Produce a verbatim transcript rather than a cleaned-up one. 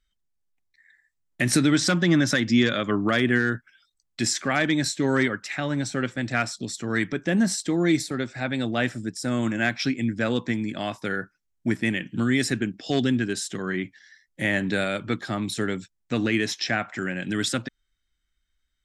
And so there was something in this idea of a writer describing a story or telling a sort of fantastical story, but then the story sort of having a life of its own and actually enveloping the author within it. Marias had been pulled into this story and uh, become sort of the latest chapter in it. And there was something